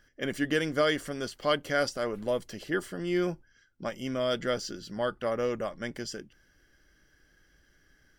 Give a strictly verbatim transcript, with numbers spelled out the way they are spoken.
And if you're getting value from this podcast, I would love to hear from you. My email address is mark dot o dot menkes at